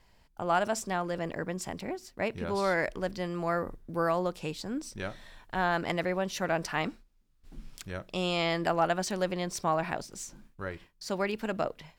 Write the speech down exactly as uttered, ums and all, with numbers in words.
A lot of us now live in urban centers, right? People yes. were lived in more rural locations. Yeah. Um, and everyone's short on time. Yeah. And a lot of us are living in smaller houses. Right. So where do you put a boat?